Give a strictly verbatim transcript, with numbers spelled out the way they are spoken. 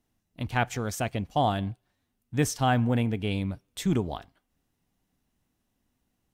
and capture a second pawn, this time winning the game two to one.